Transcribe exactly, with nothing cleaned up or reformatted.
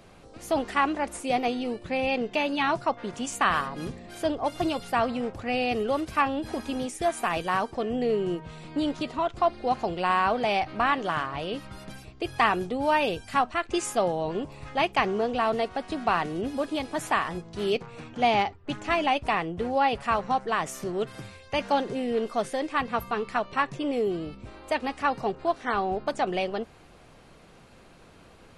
สงครามรัสเซียในยูเครนแก่ยาวเข้าปีที่สามซึ่งอพยพชาวยูเครนรวมทั้งผู้ที่มีเสื้อสายลาวคนหนึ่งยิ่งคิดฮอดครอบครัวของลาวและบ้านหลายติดตามด้วยข่าวภาคที่สองรายการเมืองลาวในปัจจุบันบทเรียนภาษาอังกฤษและปิดท้ายรายการด้วยข่าวฮอบล่าสุดแต่ก่อนอื่นขอเชิญท่านรับฟังข่าวภาคที่หนึ่งจากนักข่าวของพวกเฮาประจำแรงวัน